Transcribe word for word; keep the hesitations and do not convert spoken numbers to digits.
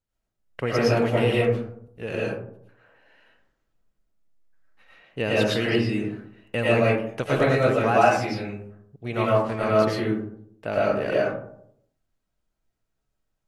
twenty-seven point game. Yeah. Yeah, that's crazy. And like, like the funny thing was like last season, we knocked them out too. That, yeah.